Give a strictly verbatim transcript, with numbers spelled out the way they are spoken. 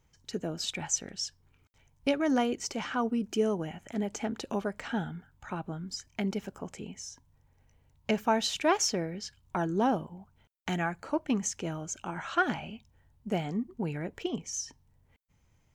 to those stressors. It relates to how we deal with and attempt to overcome problems and difficulties. If our stressors are low and our coping skills are high, then we are at peace.